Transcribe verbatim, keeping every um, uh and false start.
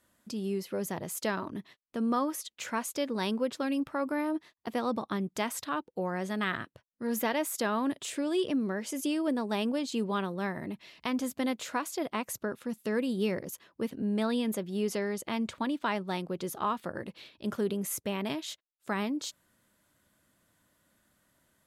To use Rosetta Stone, the most trusted language learning program available on desktop or as an app. Rosetta Stone truly immerses you in the language you want to learn and has been a trusted expert for thirty years with millions of users and twenty-five languages offered, including Spanish, French,